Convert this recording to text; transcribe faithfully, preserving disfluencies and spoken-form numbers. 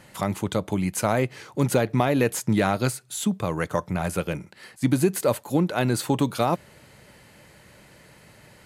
Frankfurter Polizei und seit Mai letzten Jahres Super Recognizerin. Sie besitzt aufgrund eines Fotografen